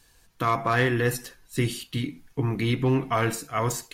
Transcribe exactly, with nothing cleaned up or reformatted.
Dabei lässt sich die Umgebung als Ausgangspunkt